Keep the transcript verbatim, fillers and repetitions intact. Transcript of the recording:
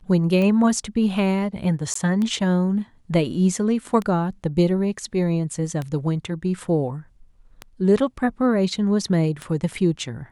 When game was to be had and the sun shone, they easily forgot the bitter experiences of the winter before. Little preparation was made for the future.